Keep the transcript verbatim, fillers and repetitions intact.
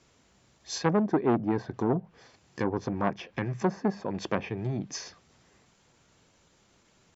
Seven to eight years ago, there was a much emphasis on special needs.